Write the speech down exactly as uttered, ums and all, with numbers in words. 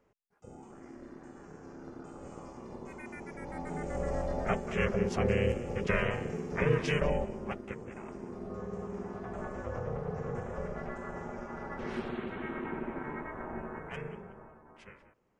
납치 공산이 이제 을지로 맡깁니다.